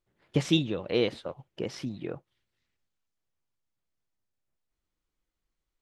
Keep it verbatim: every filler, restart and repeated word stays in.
Quesillo, eso, quesillo.